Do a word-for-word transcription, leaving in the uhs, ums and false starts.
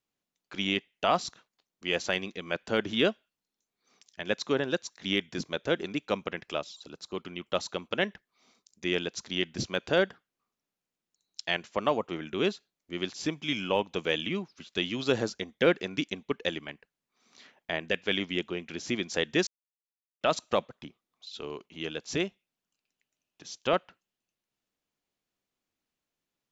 create task. We are assigning a method here. And let's go ahead and let's create this method in the component class. So let's go to new task component. There, let's create this method. And for now, what we will do is we will simply log the value which the user has entered in the input element. And that value we are going to receive inside this task property. So here, let's say this dot